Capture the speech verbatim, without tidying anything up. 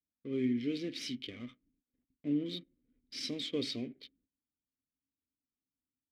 rue Joseph Sicard, onze, cent soixante